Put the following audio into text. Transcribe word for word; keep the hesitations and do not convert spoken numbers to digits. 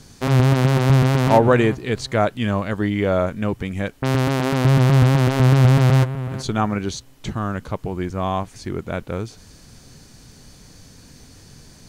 Already it, it's got, you know, every uh, note being hit. And so now I'm going to just turn a couple of these off, see what that does.